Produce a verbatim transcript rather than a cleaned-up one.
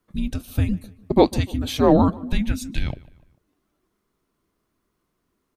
need to think about taking a shower, they just do.